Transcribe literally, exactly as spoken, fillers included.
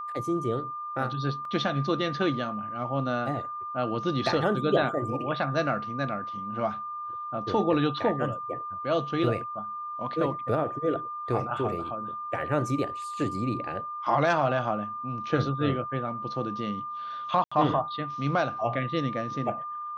看心情啊，就啊。是就像你坐电车一样嘛，然后呢，哎，呃，我自己设赶上几十个站，点算几点。我我想在哪儿停在哪儿停是吧？啊，错过了对对，就错过了，赶上几点。不要追了是对吧？OK 对，不 OK，要追了。对，好的就这意思。好的好的，赶上几点是几点。好嘞好嘞好嘞，嗯，确实是一个嗯嗯非常不错的建议。好好好，嗯，行，明白了，感好。谢你感谢你。